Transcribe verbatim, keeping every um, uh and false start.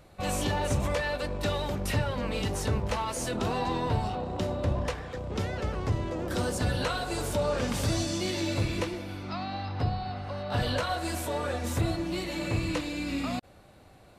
This lasts forever, don't tell me it's impossible, 'cause I love you for infinity. I love you for infinity.